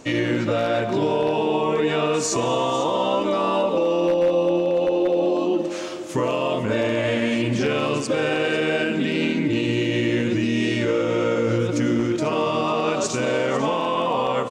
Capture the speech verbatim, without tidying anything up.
Hear that glorious song of old, from angels bending near the earth to touch their hearts.